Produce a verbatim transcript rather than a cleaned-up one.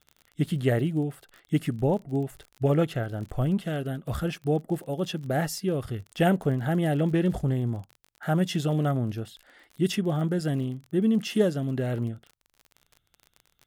یکی گری گفت، یکی باب گفت، بالا کردن پایین کردن، آخرش باب گفت آقا چه بحثی آخه، جمع کنین همین الان بریم خونه ما، همه چیزامون هم اونجاست، یه چی با هم بزنیم ببینیم چی ازمون در میاد.